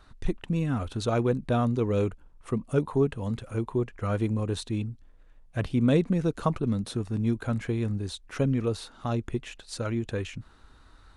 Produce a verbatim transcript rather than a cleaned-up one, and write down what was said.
picked me out as I went down the road from Oakwood on to Oakwood, driving Modestine, and he made me the compliments of the new country in this tremulous, high-pitched salutation.